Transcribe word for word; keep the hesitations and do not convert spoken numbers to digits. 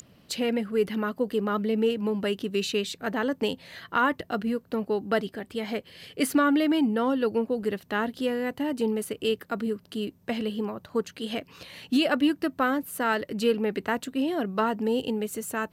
छह में हुए धमाकों के मामले में मुंबई की विशेष अदालत ने आठ अभियुक्तों को बरी कर दिया है। इस मामले में नौ लोगों को गिरफ्तार किया गया था, जिनमें से एक अभियुक्त की पहले ही मौत हो चुकी है। ये अभियुक्त पांच साल जेल में बिता चुके हैं और बाद में इनमें से सात